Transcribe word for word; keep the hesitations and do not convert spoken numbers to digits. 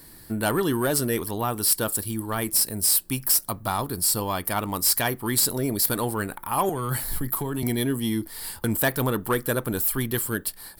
And I really resonate with a lot of the stuff that he writes and speaks about, and so I got him on Skype recently, and we spent over an hour recording an interview. In fact, I'm going to break that up into three different